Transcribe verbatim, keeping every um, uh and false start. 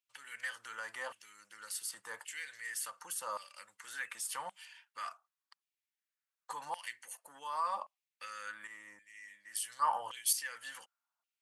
un peu le nerf de la guerre de, de la société actuelle, mais ça pousse à, à nous poser la question, bah, comment et pourquoi euh, les, les, les humains ont réussi à vivre